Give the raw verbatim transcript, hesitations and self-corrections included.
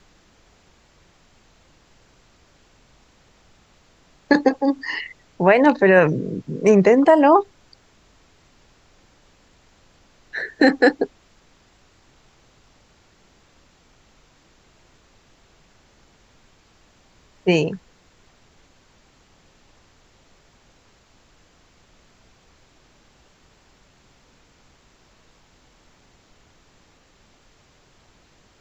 Bueno, pero mm, inténtalo. Sí,